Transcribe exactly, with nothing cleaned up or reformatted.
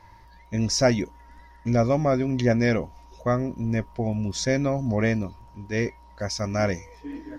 Ensayo: La doma de un llanero, Juan Nepomuceno Moreno, de Casanare.